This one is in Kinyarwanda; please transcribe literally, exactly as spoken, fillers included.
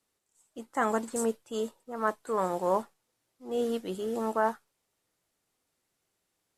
itangwa ry'imiti y'amatungo n'iy'ibihingwa